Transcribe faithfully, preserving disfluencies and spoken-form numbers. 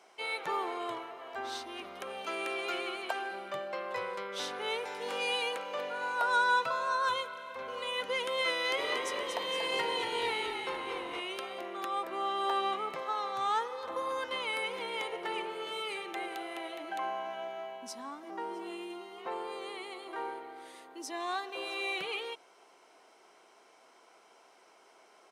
জানি